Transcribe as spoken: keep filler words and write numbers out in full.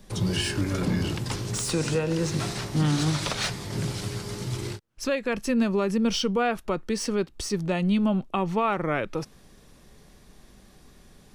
Сюрреализм. Сюрреализм. Угу. Свои картины Владимир Шибаев подписывает псевдонимом Аварра. Это